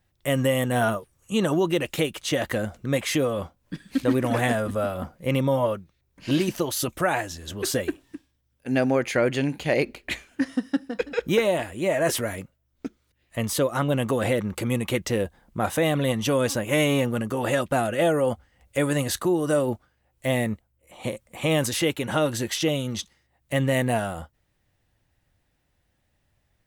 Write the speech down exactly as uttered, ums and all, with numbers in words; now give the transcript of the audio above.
And then, uh, you know, we'll get a cake checker to make sure that we don't have uh, any more lethal surprises, we'll say. No more Trojan cake? yeah, yeah, that's right. And so I'm going to go ahead and communicate to my family and Joyce, like, hey, I'm going to go help out Errol. Everything is cool, though. And ha- hands are shaking, hugs exchanged. And then, uh...